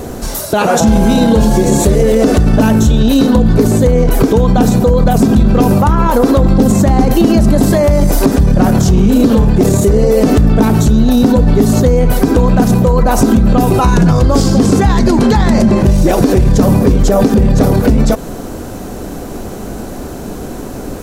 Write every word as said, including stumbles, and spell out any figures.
Pra te enlouquecer, pra te enlouquecer, todas, todas que provaram não conseguem esquecer. Pra te enlouquecer, pra te enlouquecer, todas, todas que provaram não conseguem o quê? E é o peito, é o peito, é o peito, é o peito.